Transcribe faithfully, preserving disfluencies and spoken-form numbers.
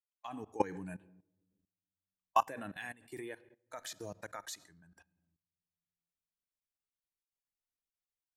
Anu Koivunen. Atenan äänikirja kaksituhattakaksikymmentä.